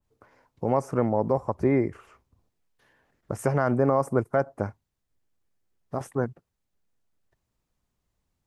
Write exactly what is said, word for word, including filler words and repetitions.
في مصر الموضوع خطير. بس احنا عندنا اصل الفتة. اصل